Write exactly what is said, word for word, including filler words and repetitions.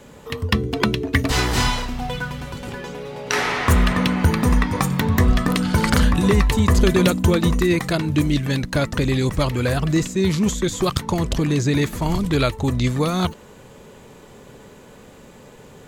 Les titres de l'actualité CAN deux mille vingt-quatre et les Léopards de la R D C jouent ce soir contre les éléphants de la Côte d'Ivoire.